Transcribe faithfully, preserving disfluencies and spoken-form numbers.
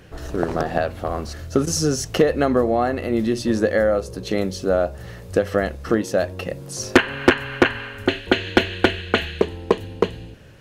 through my headphones. So this is kit number one, and you just use the arrows to change the different preset kits.